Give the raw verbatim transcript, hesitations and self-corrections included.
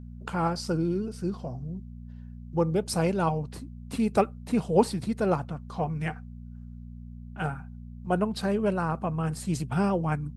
ค้าซื้อซื้อของบนเว็บไซต์เราที่ที่โฮสต์อยู่ที่ตลาด .com เนี่ยอ่ามันต้องใช้เวลาประมาณสี่สิบห้าวัน